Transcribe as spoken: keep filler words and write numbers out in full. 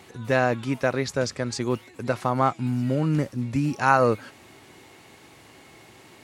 de guitarristes que han sigut de fama mundial.